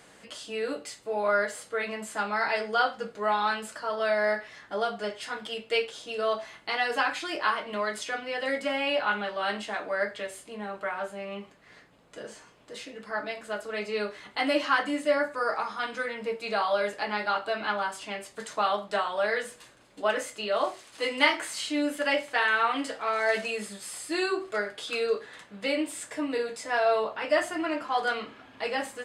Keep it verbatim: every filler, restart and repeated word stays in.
Cute for spring and summer. I love the bronze color. I love the chunky thick heel, and I was actually at Nordstrom the other day on my lunch at work, just, you know, browsing the, the shoe department because that's what I do, and they had these there for one hundred fifty dollars and I got them at Last Chance for twelve dollars. What a steal. The next shoes that I found are these super cute Vince Camuto, I guess I'm gonna call them, I guess this